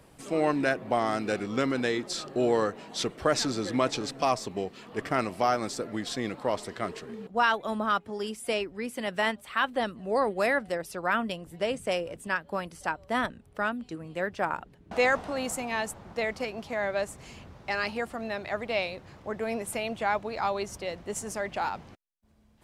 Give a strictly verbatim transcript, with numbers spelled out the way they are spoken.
Form that bond that eliminates or suppresses as much as possible the kind of violence that we've seen across the country. While Omaha police say recent events have them more aware of their surroundings, they say it's not going to stop them from doing their job. They're policing us, they're taking care of us, and I hear from them every day, we're doing the same job we always did. This is our job.